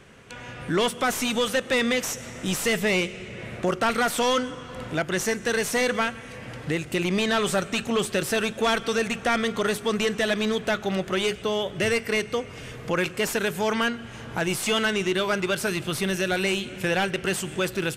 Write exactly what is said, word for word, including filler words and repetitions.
los pasivos de Pemex y C F E. Por tal razón, la presente reserva, del que elimina los artículos tercero y cuarto del dictamen correspondiente a la minuta como proyecto de decreto por el que se reforman, adicionan y derogan diversas disposiciones de la Ley Federal de Presupuesto y